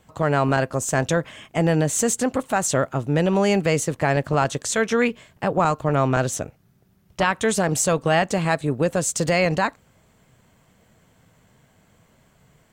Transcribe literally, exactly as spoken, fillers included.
Cornell Medical Center, and an assistant professor of minimally invasive gynecologic surgery at Weill Cornell Medicine. Doctors, I'm so glad to have you with us today. And Doc